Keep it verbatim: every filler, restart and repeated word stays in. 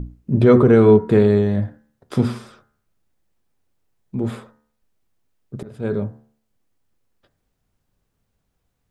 Yo creo que... Uf, uf, el tercero.